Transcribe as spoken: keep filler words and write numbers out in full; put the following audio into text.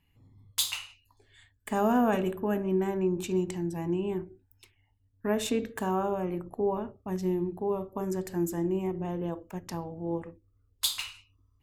Kawawa alikuwa ni nani nchini Tanzania? Rashid Kawawa alikuwa waziri mkuu wa kwanza Tanzania baada ya kupata uhuru.